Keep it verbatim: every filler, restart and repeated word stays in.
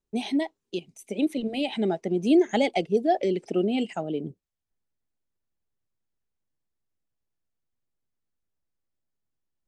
ان احنا يعني تسعين في المية احنا معتمدين على الاجهزه الالكترونيه اللي حوالينا.